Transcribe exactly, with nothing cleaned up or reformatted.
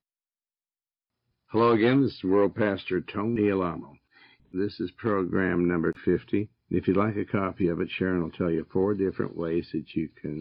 Hello again, this is World Pastor Tony Alamo. This is program number fifty. If you'd like a copy of it, Sharon will tell you four different ways that you can